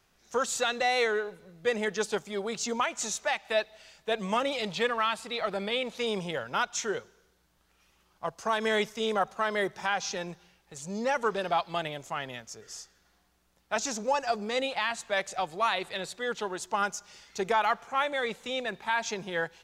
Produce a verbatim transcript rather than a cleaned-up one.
first Sunday or been here just a few weeks, you might suspect that, that money and generosity are the main theme here. Not true. Our primary theme, our primary passion has never been about money and finances. That's just one of many aspects of life and a spiritual response to God. Our primary theme and passion here